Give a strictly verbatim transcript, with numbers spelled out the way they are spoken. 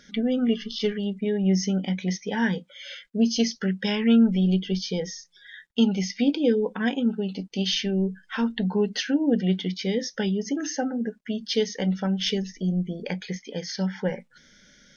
doing literature review using Atlas dot A I, which is preparing the literatures. In this video, I am going to teach you how to go through the literatures by using some of the features and functions in the Atlas dot A I software.